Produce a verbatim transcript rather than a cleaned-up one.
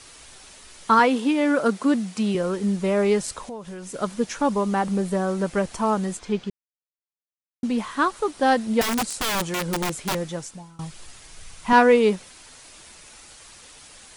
I hear a good deal in various quarters of the trouble Mademoiselle Le Breton is taking on behalf of that young soldier who was here just now. Harry,